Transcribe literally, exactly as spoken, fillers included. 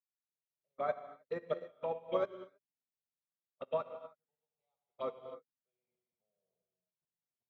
But if it's not worth, I'd like to